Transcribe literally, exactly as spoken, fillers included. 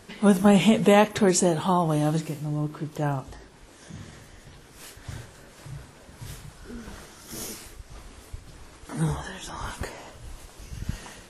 With my back towards that hallway, I was getting a little creeped out. Oh, there's a look.